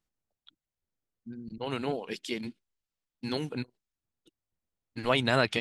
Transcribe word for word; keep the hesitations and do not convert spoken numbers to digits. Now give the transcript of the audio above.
No, no, no, es que no, no, no hay nada que